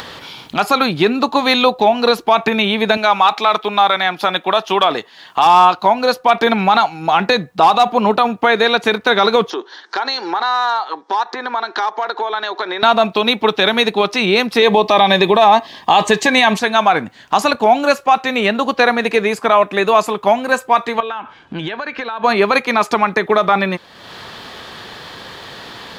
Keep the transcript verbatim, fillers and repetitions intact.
అసలు ఎందుకు వీళ్ళు కాంగ్రెస్ పార్టీని ఈ విధంగా మాట్లాడుతున్నారనే అంశాన్ని కూడా చూడాలి. ఆ కాంగ్రెస్ పార్టీని మన అంటే దాదాపు నూట ముప్పై ఐదేళ్ల చరిత్ర కలగవచ్చు, కానీ మన పార్టీని మనం కాపాడుకోవాలనే ఒక నినాదంతో ఇప్పుడు తెర మీదకి వచ్చి ఏం చేయబోతారనేది కూడా ఆ చర్చనీయాంశంగా మారింది. అసలు కాంగ్రెస్ పార్టీని ఎందుకు తెర మీదకి తీసుకురావట్లేదు, అసలు కాంగ్రెస్ పార్టీ వల్ల ఎవరికి లాభం ఎవరికి నష్టం అంటే కూడా దానిని